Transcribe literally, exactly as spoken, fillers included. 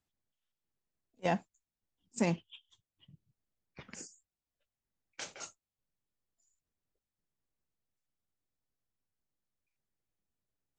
Yeah, sim.